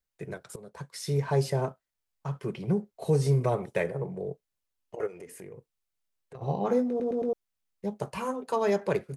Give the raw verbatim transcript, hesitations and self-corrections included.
で、なんかそのタクシー配車アプリの個人版みたいなのもあるんですよ。あれも、やっぱ単価はやっぱり普